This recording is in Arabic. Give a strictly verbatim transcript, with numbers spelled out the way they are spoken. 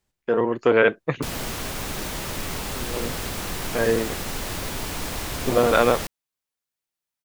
كانوا برتغال. ايوه. لا انا